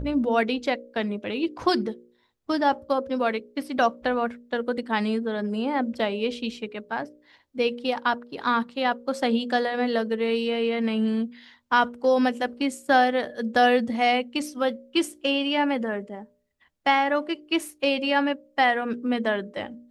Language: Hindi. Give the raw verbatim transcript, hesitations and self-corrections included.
अपनी बॉडी चेक करनी पड़ेगी खुद खुद आपको अपनी बॉडी, किसी डॉक्टर वॉक्टर को दिखाने की जरूरत नहीं है। आप जाइए शीशे के पास, देखिए आपकी आंखें आपको सही कलर में लग रही है या नहीं, आपको मतलब कि सर दर्द है, किस वज, किस एरिया में दर्द है, पैरों के किस एरिया में पैरों में दर्द है।